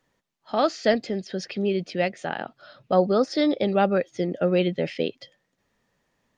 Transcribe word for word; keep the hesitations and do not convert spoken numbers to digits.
Hall's sentence was commuted to exile, while Wilson and Robertson awaited their fate.